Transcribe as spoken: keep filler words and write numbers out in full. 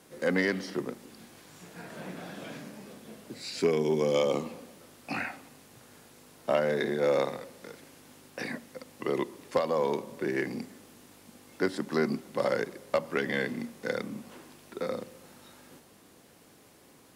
any instrument. So uh, I, uh, the fellow being disciplined by upbringing and uh,